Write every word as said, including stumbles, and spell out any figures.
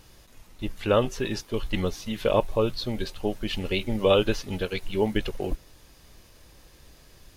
Die Pflanze ist durch die massive Abholzung des tropischen Regenwaldes in der Region bedroht.